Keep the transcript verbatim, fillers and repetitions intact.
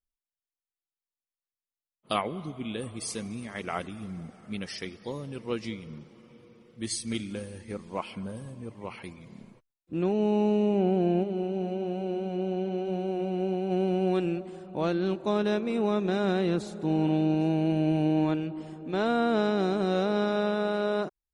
أعوذ بالله السميع العليم من الشيطان الرجيم. بسم الله الرحمن الرحيم. نون والقلم وما يسطرون. ما